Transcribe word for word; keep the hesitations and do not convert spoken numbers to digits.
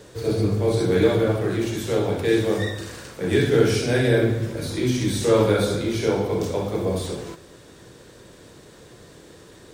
Testament posib Vayover Ish Yisrael Hakeva Vayidber Shneim as Ish Yisrael Ves Ish El Kavasa.